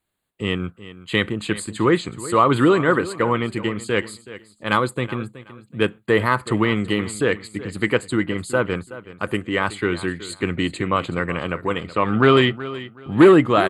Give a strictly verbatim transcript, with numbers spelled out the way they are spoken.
in championship situations. So I was really nervous going into game six, and I was thinking that they have to win game six, because if it gets to a game seven, I think the Astros are just going to be too much and they're going to end up winning. So I'm really, really glad